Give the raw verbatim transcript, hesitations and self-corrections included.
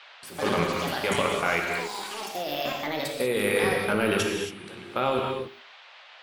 διάφορα site, ε, κανάλια σπίτι,